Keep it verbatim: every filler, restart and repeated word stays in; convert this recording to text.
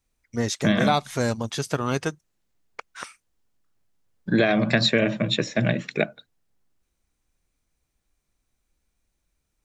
ماشي، كان آه. بيلعب في مانشستر يونايتد. لا، ما كانش بيلعب في مانشستر يونايتد، لا.